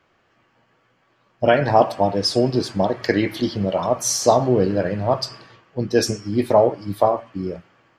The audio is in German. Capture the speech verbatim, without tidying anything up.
Reinhard war der Sohn des markgräflichen Rats Samuel Reinhard und dessen Ehefrau Eva Beer.